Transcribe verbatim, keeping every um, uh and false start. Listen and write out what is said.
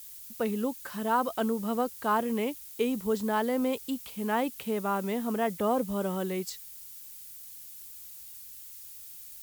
पहिलुक खराब अनुभवक कारणेँ एहि भोजनालयमे ई खेनाइ खयबामे हमरा डर भऽ रहल अछि।